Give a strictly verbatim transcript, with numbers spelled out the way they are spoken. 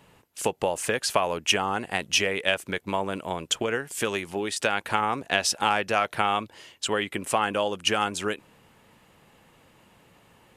Football Fix. Follow John at J F McMullen on Twitter. Philly Voice dot com, S I dot com is where you can find all of John's written